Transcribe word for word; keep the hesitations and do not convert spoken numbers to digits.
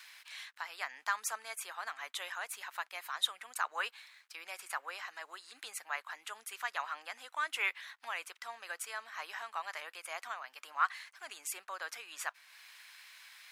發起人擔心呢一次可能係最後一次合法嘅反送中集會。至於呢一次集會係咪會演變成為群眾自發遊行引起關注，我哋接通美國之音喺香港嘅特約記者湯慧雲嘅電話，聽佢連線報道七月二十。